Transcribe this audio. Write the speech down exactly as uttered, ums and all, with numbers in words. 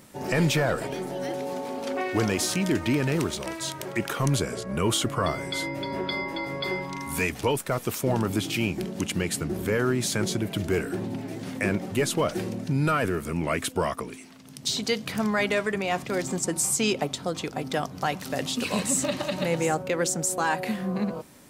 and Jared. When they see their D N A results, it comes as no surprise. They've both got the form of this gene, which makes them very sensitive to bitter. And guess what? Neither of them likes broccoli. She did come right over to me afterwards and said, see, I told you I don't like vegetables. Maybe I'll give her some slack.